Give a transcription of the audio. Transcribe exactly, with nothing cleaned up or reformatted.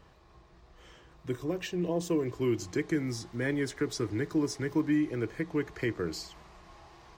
The collection also includes Dickens' manuscripts of Nicholas Nickleby and the Pickwick Papers.